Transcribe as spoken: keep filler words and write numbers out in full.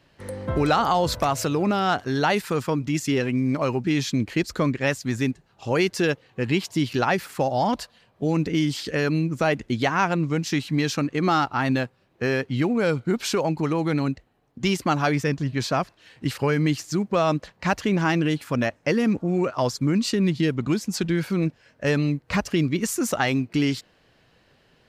Hola aus Barcelona, live vom diesjährigen Europäischen Krebskongress. Wir sind heute richtig live vor Ort und ich ähm, seit Jahren wünsche ich mir schon immer eine äh, junge, hübsche Onkologin und diesmal habe ich es endlich geschafft. Ich freue mich super, Katrin Heinrich von der L M U aus München hier begrüßen zu dürfen. Ähm, Katrin, wie ist es eigentlich?